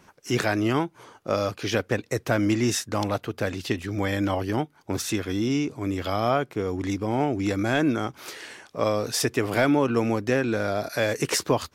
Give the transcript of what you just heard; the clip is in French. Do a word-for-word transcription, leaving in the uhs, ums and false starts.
iranien euh, que j'appelle État-milice dans la totalité du Moyen-Orient, en Syrie, en Irak, euh, au Liban, au Yémen. Euh, c'était vraiment le modèle euh, exporté